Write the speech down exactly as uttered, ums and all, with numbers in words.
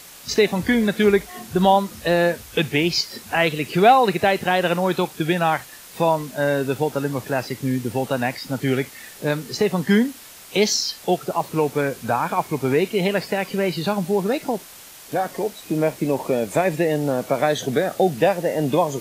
Stefan Küng natuurlijk, de man, uh, het beest. Eigenlijk geweldige tijdrijder en ooit ook de winnaar van uh, de Volta Limburg Classic nu, de Volta Next natuurlijk. Um, Stefan Küng is ook de afgelopen dagen, afgelopen weken heel erg sterk geweest. Je zag hem vorige week op. Ja, klopt. Toen werd hij nog uh, vijfde in uh, Parijs-Roubaix, ook derde in dwars